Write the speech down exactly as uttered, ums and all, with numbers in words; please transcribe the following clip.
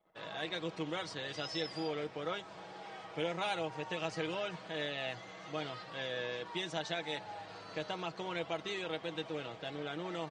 Eh, hay que acostumbrarse, es así el fútbol hoy por hoy. Pero es raro, festejas el gol, eh, bueno, eh, piensa ya que, que estás más cómodo en el partido y de repente tú, bueno, te anulan uno.